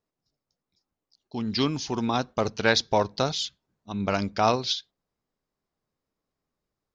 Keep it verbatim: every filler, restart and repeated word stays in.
Conjunt format per tres portes amb brancals.